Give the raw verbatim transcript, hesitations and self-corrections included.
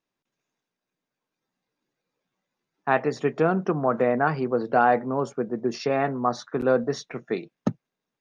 At his return to Modena he was diagnosed with the Duchenne muscular dystrophy.